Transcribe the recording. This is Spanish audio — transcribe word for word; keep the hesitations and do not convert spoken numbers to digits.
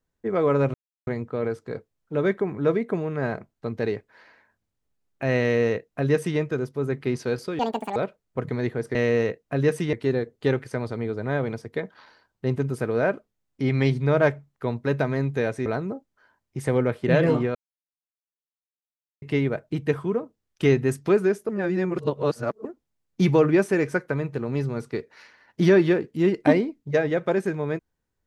Iba a guardar rencor, es que lo vi como, lo vi como una tontería. Eh, al día siguiente, después de que hizo eso, yo Ya le intento saludar, porque me dijo, es que eh, al día siguiente quiero, quiero que seamos amigos de nuevo y no sé qué. Le intento saludar y me ignora completamente así hablando y se vuelve a girar y yo, ¿qué iba? Y te juro que después de esto me había muerto, o sea, y volvió a hacer exactamente lo mismo, es que, y yo, yo, y ahí ya, ya aparece el momento.